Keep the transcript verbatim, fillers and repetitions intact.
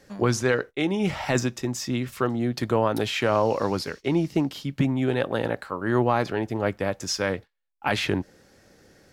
Was there any hesitancy from you to go on the show, or was there anything keeping you in Atlanta career-wise or anything like that to say, I shouldn't?